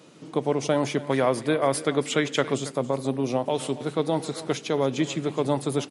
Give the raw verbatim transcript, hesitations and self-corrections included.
Szybko poruszają się pojazdy, a z tego przejścia korzysta bardzo dużo osób wychodzących z kościoła, dzieci wychodzące ze szkoły.